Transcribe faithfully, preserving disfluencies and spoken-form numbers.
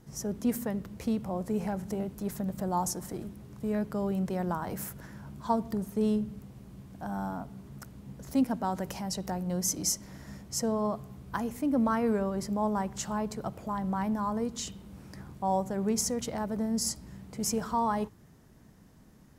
So different people, they have their different philosophy, their goal in their life. How do they uh, think about the cancer diagnosis? So I think my role is more like try to apply my knowledge or the research evidence to see how I